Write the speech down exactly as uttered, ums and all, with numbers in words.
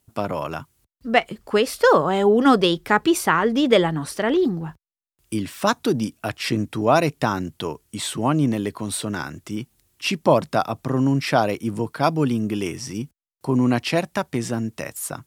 parola. Beh, questo è uno dei capisaldi della nostra lingua. Il fatto di accentuare tanto i suoni nelle consonanti ci porta a pronunciare i vocaboli inglesi con una certa pesantezza.